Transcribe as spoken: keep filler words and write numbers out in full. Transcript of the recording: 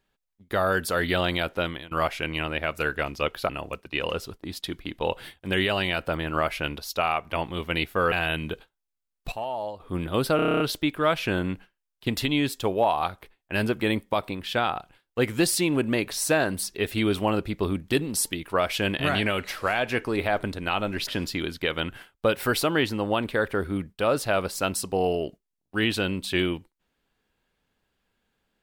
guards are yelling at them in Russian. You know, they have their guns up because I don't know what the deal is with these two people. And they're yelling at them in Russian to stop, don't move any further. And Paul, who knows how to speak Russian, continues to walk and ends up getting fucking shot. Like, this scene would make sense if he was one of the people who didn't speak Russian and, right. you know, tragically happened to not understand he was given. But for some reason, the one character who does have a sensible reason to